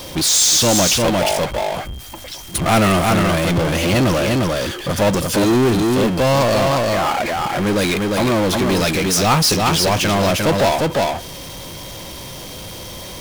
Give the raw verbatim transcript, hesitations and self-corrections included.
So much, so much football. I don't know. I don't know. Able to handle it. Handle it with all the food and football. Oh God, God. I mean, like, I mean, like I'm almost gonna be like exhausted just watching all that football. Football.